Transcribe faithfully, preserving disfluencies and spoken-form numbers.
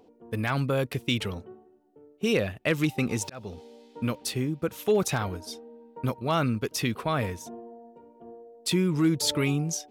the Naumburg Cathedral. Here, everything is double. Not two, but four towers. Not one, but two choirs. Two rood screens,